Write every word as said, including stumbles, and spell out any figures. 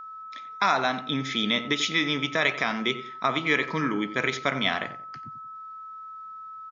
Alan, infine, decide di invitare Candy a vivere con lui per risparmiare.